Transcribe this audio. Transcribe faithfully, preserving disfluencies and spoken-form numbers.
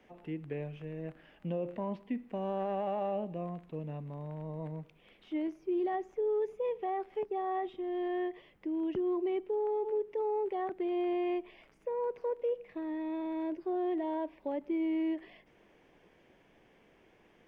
Petite bergère, ne penses-tu pas dans ton amant? Je suis là sous ces verts feuillages, toujours mes beaux moutons gardés, sans trop y craindre la froidure.